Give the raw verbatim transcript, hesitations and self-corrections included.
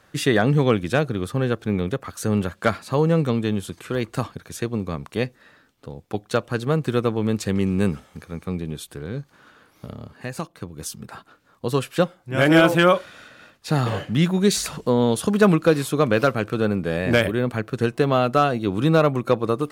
씨의 양효걸 기자 그리고 손에 잡히는 경제 박세훈 작가, 서은영 경제뉴스 큐레이터 이렇게 세 분과 함께 또 복잡하지만 들여다보면 재미있는 그런 경제 뉴스들을 어, 해석해 보겠습니다. 어서 오십시오. 네, 안녕하세요. 자, 미국의 소, 어, 소비자 물가 지수가 매달 발표되는데 네. 우리는 발표될 때마다 이게 우리나라 물가보다도